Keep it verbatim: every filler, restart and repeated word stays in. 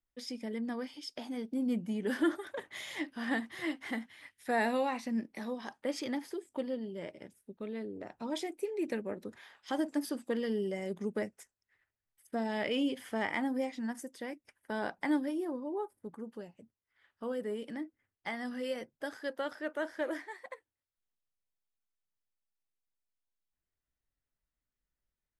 يخش يكلمنا وحش احنا الاتنين نديله. فهو عشان هو راشق نفسه في كل ال في كل ال هو عشان التيم ليدر برضه حاطط نفسه في كل الجروبات. فايه فانا وهي عشان نفس التراك، فانا وهي وهو في جروب واحد. هو يضايقنا، انا وهي طخ طخ طخ.